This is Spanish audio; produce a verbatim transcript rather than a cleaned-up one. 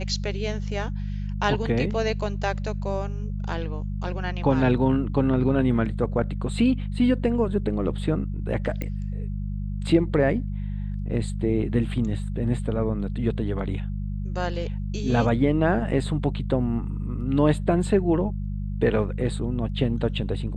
experiencia algún okay. tipo de contacto con algo, algún animal. Con algún, con algún animalito acuático. Sí, sí, yo tengo, yo tengo la opción de acá. Eh, siempre hay este delfines en este lado donde yo te llevaría. Vale. Y la ballena es un poquito, no es tan seguro, pero es un ochenta a ochenta y cinco